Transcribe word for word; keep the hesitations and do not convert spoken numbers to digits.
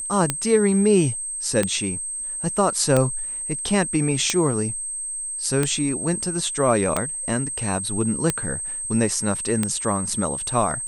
"Ah, dearie me," said she. "I thought so. It can't be me, surely." So she went to the straw yard, and the calves wouldn't lick her when they snuffed in the strong smell of tar.